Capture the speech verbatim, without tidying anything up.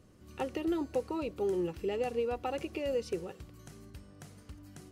Alterna un poco y pon en la fila de arriba para que quede desigual.